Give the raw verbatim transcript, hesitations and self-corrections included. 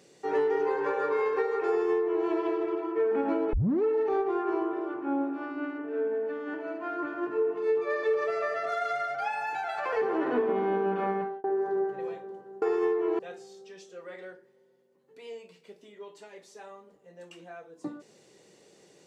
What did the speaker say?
That's just a regular big cathedral type sound, and then we have, let's see.